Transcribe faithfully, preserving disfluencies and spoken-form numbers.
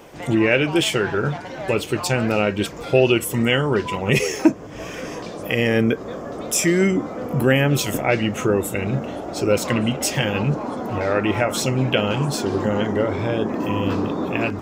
We added the sugar. Let's pretend that I just pulled it from there originally. And two grams of ibuprofen, so that's going to be ten. I already have some done, so we're going to go ahead and add